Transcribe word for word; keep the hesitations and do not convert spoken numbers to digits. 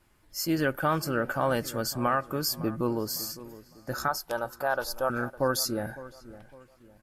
Caesar's consular colleague was Marcus Bibulus, the husband of Cato's daughter Porcia.